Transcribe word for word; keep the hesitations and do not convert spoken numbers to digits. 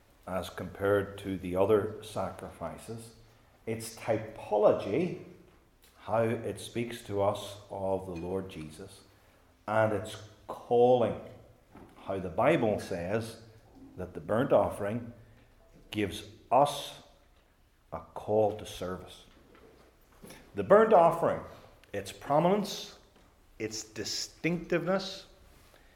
as compared to the other sacrifices. Its typology, how it speaks to us of the Lord Jesus, and its calling, how the Bible says that the burnt offering gives us a call to service. The burnt offering, its prominence, its distinctiveness,